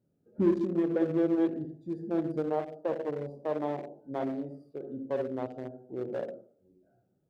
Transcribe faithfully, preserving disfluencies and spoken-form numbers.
Jeśli nie będziemy ich cisnąć zanadto, pozostaną na miejscu i pod naszym wpływem.